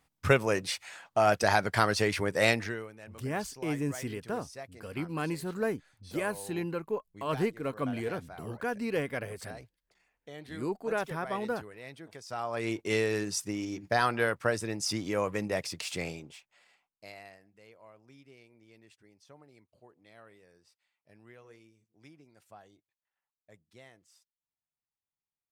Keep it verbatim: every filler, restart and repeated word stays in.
privilege uh, to have a conversation with Andrew and then gas एजेन्सीले त गरिब मानिसहरूलाई gas सिलिन्डरको अधिक रकम लिएर धोका दिइरहेका रहेछन्। यो कुरा थाहा पाउँदा Andrew Casale is the founder, president, and C E O of Index Exchange, and they are leading the industry in so many important areas and really leading the fight against